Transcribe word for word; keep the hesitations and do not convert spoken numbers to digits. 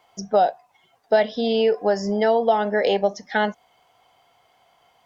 his book, but he was no longer able to concentrate.